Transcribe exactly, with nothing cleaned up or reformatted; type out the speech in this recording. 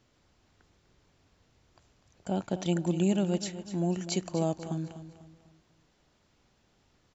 как отрегулировать мультиклапан